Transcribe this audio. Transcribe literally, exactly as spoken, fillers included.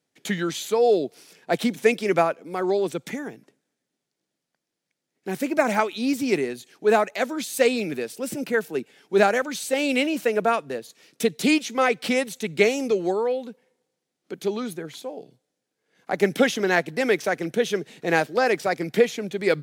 to your soul, I keep thinking about my role as a parent. And I think about how easy it is, without ever saying this, listen carefully, without ever saying anything about this, to teach my kids to gain the world, but to lose their soul. I can push them in academics, I can push them in athletics, I can push them to be a